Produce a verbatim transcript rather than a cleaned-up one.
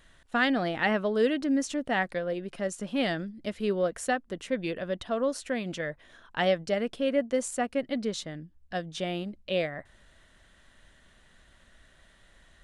Finally, I have alluded to Mister Thackerley because to him, if he will accept the tribute of a total stranger, I have dedicated this second edition of Jane Eyre.